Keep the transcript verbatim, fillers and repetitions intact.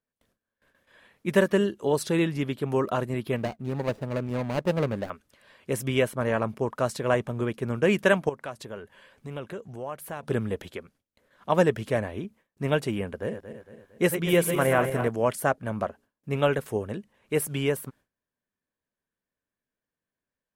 ഇത്തരത്തിൽ ഓസ്ട്രേലിയയിൽ ജീവിക്കുമ്പോൾ അറിഞ്ഞിരിക്കേണ്ട നിയമവശങ്ങളും നിയമമാറ്റങ്ങളുമെല്ലാം എസ് ബി എസ് മലയാളം പോഡ്കാസ്റ്റുകളായി പങ്കുവയ്ക്കുന്നുണ്ട്. ഇത്തരം പോഡ്കാസ്റ്റുകൾ നിങ്ങൾക്ക് വാട്സാപ്പിലും ലഭിക്കും. അവ ലഭിക്കാനായി നിങ്ങൾ ചെയ്യേണ്ടത് എസ് ബി എസ് മലയാളത്തിന്റെ വാട്സാപ്പ് നമ്പർ നിങ്ങളുടെ ഫോണിൽ എസ് ബി എസ്